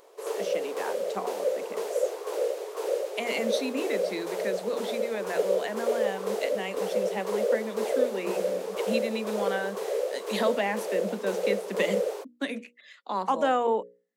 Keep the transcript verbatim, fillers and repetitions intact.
a shitty dad to all of the kids. And, and she needed to, because what was she doing? That little M L M at night when she was heavily pregnant with Truly, and he didn't even want to help Aspen put those kids to bed. Like, awful. Although,